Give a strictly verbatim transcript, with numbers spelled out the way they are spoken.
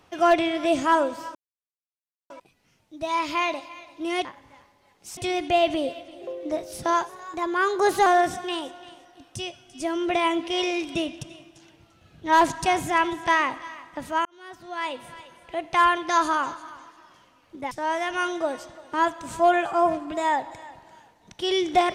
got into the house. They had near to the baby. The, so, the mongoose saw the snake. It jumped and killed it. After some time, the farmer's wife returned the house. They saw the mongoose, mouth full of blood, killed their